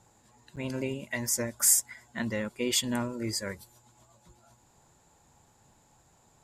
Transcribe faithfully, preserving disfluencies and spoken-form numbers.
Mainly insects and the occasional lizard.